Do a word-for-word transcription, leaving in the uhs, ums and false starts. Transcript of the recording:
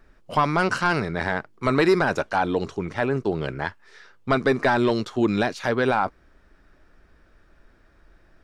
ความมั่งคั่งเนี่ยนะฮะมันไม่ได้มาจากการลงทุนแค่เรื่องตัวเงินนะมันเป็นการลงทุนและใช้เวลา